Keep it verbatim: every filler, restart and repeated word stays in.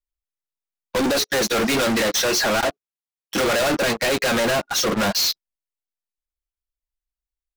Poc després d'Ordino en direcció al Serrat, trobareu en trencar i Camena a Sornàs.